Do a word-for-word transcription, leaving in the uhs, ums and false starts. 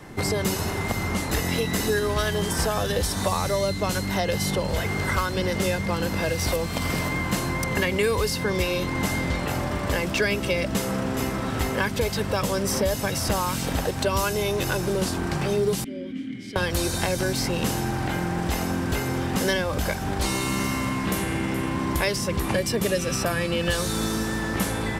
And I peeked through one and saw this bottle up on a pedestal, like prominently up on a pedestal. And I knew it was for me, and I drank it. And after I took that one sip, I saw the dawning of the most beautiful sun you've ever seen. And then I woke up. I just like, I took it as a sign, you know?